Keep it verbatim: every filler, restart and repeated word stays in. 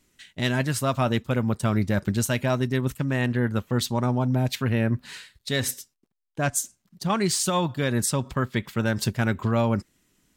And I just love how they put him with Tony Depp, and just like how they did with Commander, the first one-on-one match for him. Just that's Tony's so good and so perfect for them to kind of grow and